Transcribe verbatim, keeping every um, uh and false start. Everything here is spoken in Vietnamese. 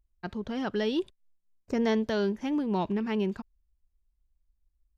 thu thuế hợp lý. Cho nên từ tháng mười một năm hai nghìn không trăm